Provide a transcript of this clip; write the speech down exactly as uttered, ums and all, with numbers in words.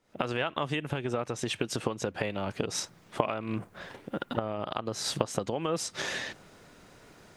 Also wir hatten auf jeden Fall gesagt, dass die Spitze für uns der Pain Arc ist. Vor allem äh, alles, was da drum ist.